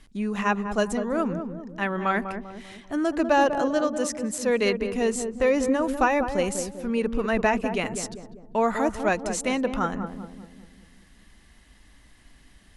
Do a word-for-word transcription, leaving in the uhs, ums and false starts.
You have a pleasant room, I remark, and look about a little disconcerted because there is no fireplace for me to put my back against, or hearthrug to stand upon.